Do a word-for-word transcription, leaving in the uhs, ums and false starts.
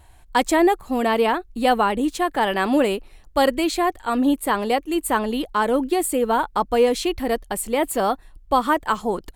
अचानक होणाऱ्या या वाढीच्या कारणामुळे परदेशात आम्ही चांगल्यातली चांगली आरोग्य सेवा अपयशी ठरत असल्याचं पहात आहोत.